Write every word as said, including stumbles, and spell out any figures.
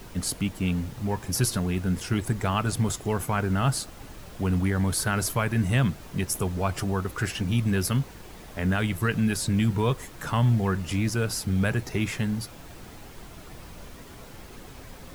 and speaking more consistently than the truth that God is most glorified in us when we are most satisfied in Him. It's the watchword of Christian hedonism. And now you've written this new book, Come Lord Jesus, Meditations